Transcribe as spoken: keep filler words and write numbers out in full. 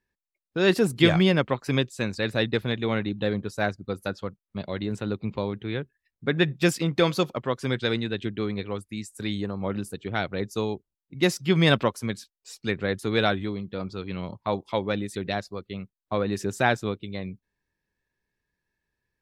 So let's just give yeah. me an approximate sense, right? So I definitely want to deep dive into SaaS because that's what my audience are looking forward to here. But the, just in terms of approximate revenue that you're doing across these three, you know, models that you have, right? So just give me an approximate split, right? So where are you in terms of, you know, how, how well is your DaaS working? How well is your SaaS working? And